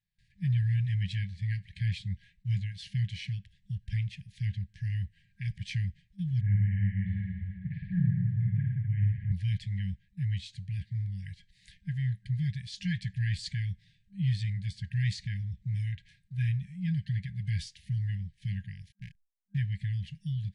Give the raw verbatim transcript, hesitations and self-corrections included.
in your own image editing application, whether it's Photoshop or Paint Photo Pro, Aperture, or converting your image to black and white. If you convert it straight to grayscale using just a grayscale mode, then you're not going to get the best from your photograph. Here we can alter all the